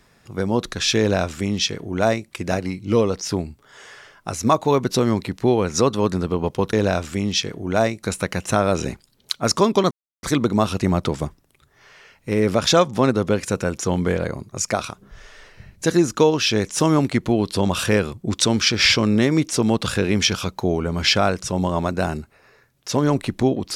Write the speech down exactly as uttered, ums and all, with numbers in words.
ומאוד קשה להבין שאולי כדאי לי לא לצום. אז מה קורה בצום יום כיפור? על זאת ועוד נדבר בפודקאסט, להבין שאולי כסת הקצר הזה. אז קודם כל נתחיל בגמר חתימה טובה. ועכשיו בואו נדבר קצת על צום בהיריון. אז ככה, צריך לזכור שצום יום כיפור הוא צום אחר, הוא צום ששונה מצומות אחרים שחכו, למשל צום הרמדאן. צום יום כיפור הוא